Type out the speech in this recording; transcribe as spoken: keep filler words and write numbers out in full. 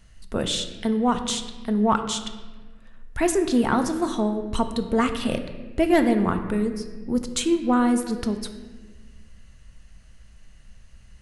bush and watched and watched. Presently out of the hole popped a black head, bigger than Whitebird's, with two wise little